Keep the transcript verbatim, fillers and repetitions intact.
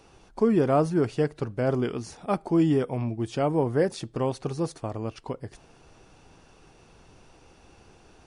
koju je razvio Hector Berlioz, a koji je omogućavao veći prostor za stvaralačko ekspresiju.